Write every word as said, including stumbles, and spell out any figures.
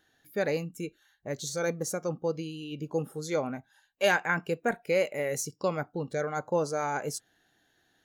differenti, eh, ci sarebbe stata un po' di, di confusione, e a- anche perché eh, siccome appunto era una cosa es-